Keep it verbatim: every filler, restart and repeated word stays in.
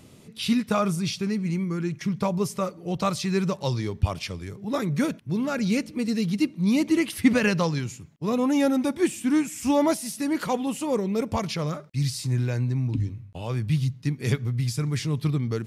Kil tarzı işte ne bileyim böyle kül tablası da o tarz şeyleri de alıyor, parçalıyor. Ulan göt, bunlar yetmedi de gidip niye direkt fibere dalıyorsun? Ulan onun yanında bir sürü sulama sistemi kablosu var, onları parçala. Bir sinirlendim bugün. Abi bir gittim ev, bilgisayarın başına oturdum böyle